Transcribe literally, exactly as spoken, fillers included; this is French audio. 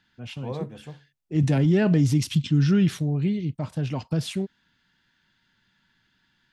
machin et Ouais, tout. bien sûr. Et derrière, bah, ils expliquent le jeu, ils font rire, ils partagent leur passion.